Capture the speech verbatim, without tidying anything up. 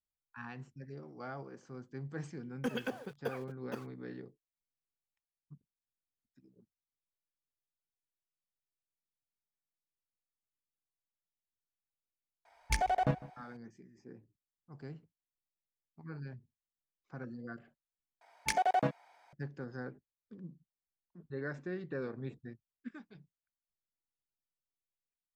Ah, ¿en serio? Wow, eso está impresionante. Se escucha un lugar muy bello. Sí. Ah, venga, sí, sí, sí. Ok, órale, para llegar. Perfecto, o sea, llegaste y te dormiste.